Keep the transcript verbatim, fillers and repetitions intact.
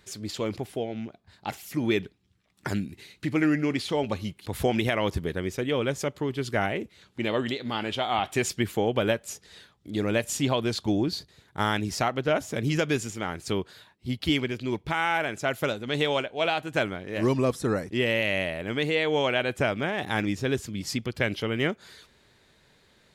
So we saw him perform at Fluid, and people didn't really know the song, but he performed the head out of it. And we said, yo, let's approach this guy. We never really managed an artist before, but let's, you know, let's see how this goes. And he sat with us, and he's a businessman. So he came with his notepad and said, fellas, let me hear what, what I have to tell, man. Yeah. Rome loves to write. Yeah, let me hear what I have to tell, man. And we said, listen, we see potential in you.